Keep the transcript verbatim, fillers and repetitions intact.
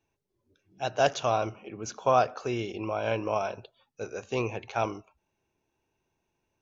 At that time it was quite clear in my own mind that the thing had come.